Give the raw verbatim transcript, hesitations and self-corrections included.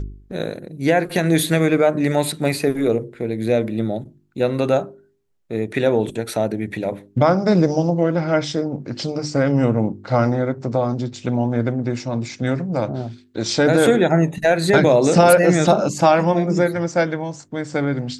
Ee, yerken de üstüne böyle ben limon sıkmayı seviyorum. Şöyle güzel bir limon. Yanında da e, pilav olacak. Sade bir pilav. Ben de limonu böyle her şeyin içinde sevmiyorum. Karnıyarıkta daha önce hiç limon yedim mi diye şu an düşünüyorum da. Ha. E, Ya Şeyde şöyle hani tercihe hani bağlı. sar, sa- Sevmiyorsan sarmanın üzerine sıkmayabilirsin. mesela limon sıkmayı severim işte.